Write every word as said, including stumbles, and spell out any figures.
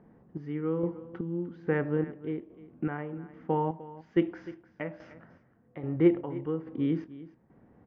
zero two seven eight nine four six S and date of birth is